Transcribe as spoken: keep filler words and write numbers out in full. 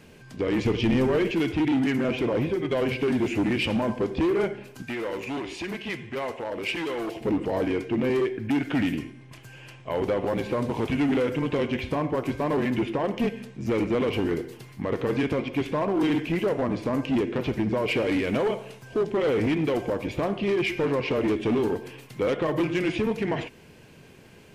دا یې سرچینې وایي چې د تېرې یوې میاشتې راهیسې د داعش ډلې د سوریې شمال په تېره ډېر ازور سیمه کې بیا فعاله شوي او خپل فعالیتونه یې ډېر کړي دي او د افغانستان په ختیځو ولایتونو تاجکستان، پاکستان او هندوستان کې زلزله شوې ده. مرکزي تاجکستان ویل کېږي افغانستان کې یې کچه پنځه اعشاریه نه وه، خو په هند او پاکستان کې یې شپږ اعشاریه څلور. د کابل ځینو سیمو کې محصول